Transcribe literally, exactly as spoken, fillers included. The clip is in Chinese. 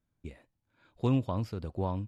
眼，昏黄色的光